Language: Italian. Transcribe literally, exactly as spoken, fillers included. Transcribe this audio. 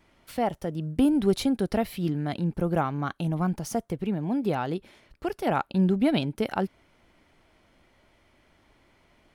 L'offerta di ben duecentotré film in programma e novantasette prime mondiali porterà indubbiamente al